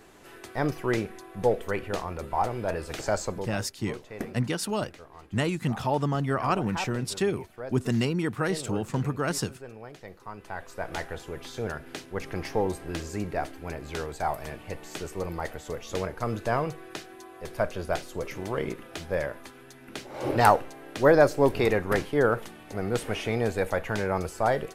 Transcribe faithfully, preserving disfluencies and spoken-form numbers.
M three bolt right here on the bottom that is accessible. CastQ. And guess what? Now you can call them on your auto insurance too with the Name Your Price tool from Progressive. Length and contacts that micro switch sooner, which controls the Z depth when it zeroes out and it hits this little micro switch. So when it comes down, it touches that switch right there. Now, where that's located right here, when this machine is, if I turn it on the side,